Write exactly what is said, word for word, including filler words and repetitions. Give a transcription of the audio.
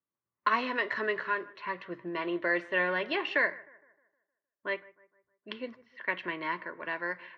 I haven't come in contact with many birds that are like, yeah, sure. Like, you can scratch my neck or whatever.